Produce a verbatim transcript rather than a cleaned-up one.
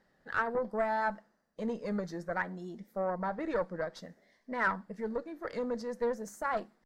I will grab any images that I need for my video production. Now, if you're looking for images, there's a site